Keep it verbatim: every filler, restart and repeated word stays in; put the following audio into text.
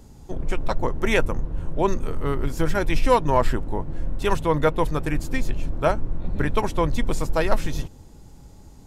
Ну, что-то такое. При этом он э, совершает еще одну ошибку тем, что он готов на тридцать тысяч, да, при том, что он типа состоявшийся